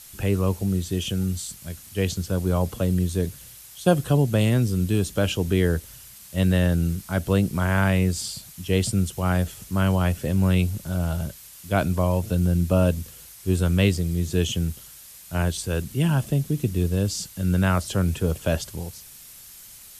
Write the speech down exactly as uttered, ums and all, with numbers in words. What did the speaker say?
pay local musicians. Like Jason said, we all play music. Just have a couple bands and do a special beer. And then I blinked my eyes. Jason's wife, my wife, Emily, uh, got involved. And then Bud, who's an amazing musician, I uh, said, yeah, I think we could do this. And then now it's turned into a festival.